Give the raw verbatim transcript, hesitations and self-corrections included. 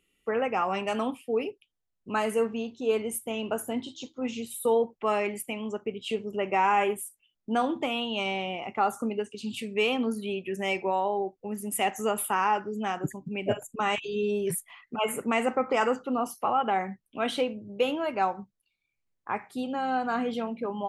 super legal. Ainda não fui, mas eu vi que eles têm bastante tipos de sopa, eles têm uns aperitivos legais. Não tem é, aquelas comidas que a gente vê nos vídeos, né? Igual os insetos assados, nada. São comidas mais, mais, mais apropriadas para o nosso paladar. Eu achei bem legal. Aqui na, na região que eu